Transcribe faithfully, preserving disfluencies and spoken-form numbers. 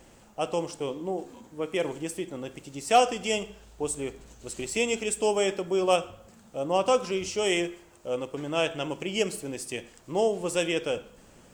о том, что, ну, во-первых, действительно на пятидесятый день, после воскресения Христова это было, ну а также еще и напоминает нам о преемственности Нового Завета,